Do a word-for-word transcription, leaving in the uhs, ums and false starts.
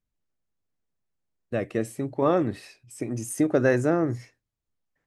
Daqui a cinco anos? Sim, de cinco a dez anos?